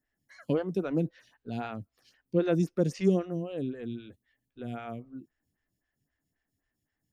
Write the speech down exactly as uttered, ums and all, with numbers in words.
Obviamente también la, pues, la dispersión, ¿no? El el la